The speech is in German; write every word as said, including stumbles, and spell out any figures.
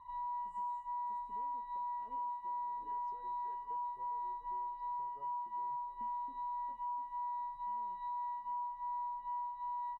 Das ist, das ist die Lösung für alles, glaube ich. Ja, das war eigentlich echt recht, ne? So habe ich das noch gar nicht gesehen. Ja.